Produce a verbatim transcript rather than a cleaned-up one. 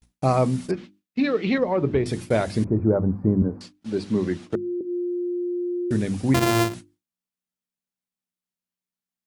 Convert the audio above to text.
Um, here, here are the basic facts in case you haven't seen this this movie. Named Guido.